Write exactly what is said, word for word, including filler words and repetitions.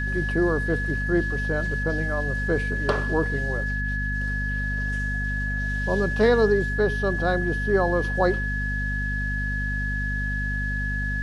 fifty-two or fifty-three percent, depending on the fish that you're working with. On the tail of these fish, sometimes you see all this white